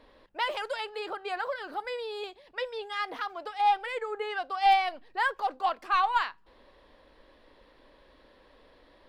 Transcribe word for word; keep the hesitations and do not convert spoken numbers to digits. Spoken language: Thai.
แม่เห็นตัวเองดีคนเดียวแล้วคนอื่นเขาไม่มีไม่มีงานทำเหมือนตัวเองไม่ได้ดูดีแบบตัวเองแล้วกดกดเขาอ่ะ